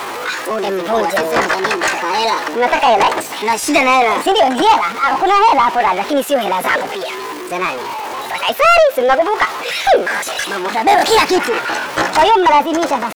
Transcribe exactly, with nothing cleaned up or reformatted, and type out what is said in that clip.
Unataka hela? Na shida na hela. Ndio hela. Kuna hela hapo lakini sio hela zako pia. Za nani? Kaisari, si mnakumbuka? Mama utabeba kila kitu. Kwa hiyo mnalazimisha sasa.